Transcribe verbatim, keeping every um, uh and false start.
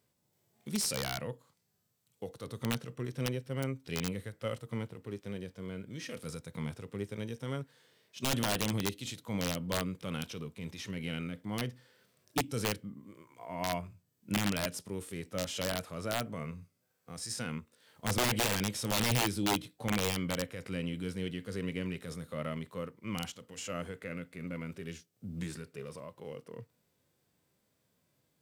visszajárok, oktatok a Metropolitan Egyetemen, tréningeket tartok a Metropolitan Egyetemen, műsort vezetek a Metropolitan Egyetemen, és nagy vágyam, hogy egy kicsit komolyabban tanácsadóként is megjelennek majd. Itt azért a nem lehetsz proféta saját hazádban, azt hiszem, az megjelenik, szóval nehéz úgy komoly embereket lenyűgözni, hogy ők azért még emlékeznek arra, amikor másnaposan hökelnökként bementél és bűzlöttél az alkoholtól.